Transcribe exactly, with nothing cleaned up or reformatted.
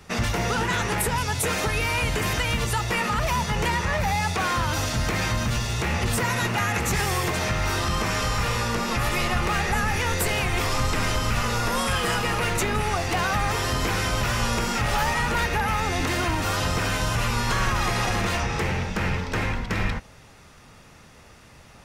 But I'm determined to create these things up in my head and never ever. Until I gotta choose freedom or loyalty. Ooh, look at what you have done. What am I gonna do?